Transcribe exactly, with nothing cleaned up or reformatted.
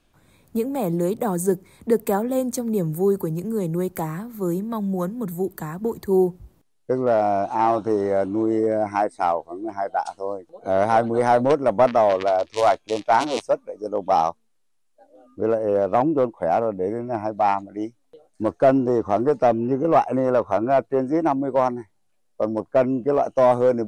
Những mẻ lưới đỏ rực được kéo lên trong niềm vui của những người nuôi cá với mong muốn một vụ cá bội thu. Tức là ao thì nuôi hai sào khoảng hai tạ thôi. À, hai mươi hai mươi mốt là bắt đầu là thu hoạch lên tráng rồi xuất để cho đồng bào. Với lại rống cho khỏe rồi để đến hai mươi ba mà đi. Một cân thì khoảng cái tầm như cái loại này là khoảng trên dưới năm mươi con này. Còn một cân cái loại to hơn thì